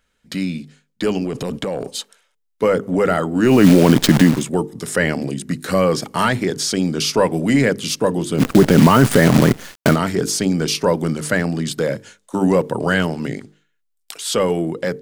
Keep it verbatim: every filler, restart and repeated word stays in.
D, dealing with adults. But what I really wanted to do was work with the families because I had seen the struggle. We had the struggles in, within my family, and I had seen the struggle in the families that grew up around me. So at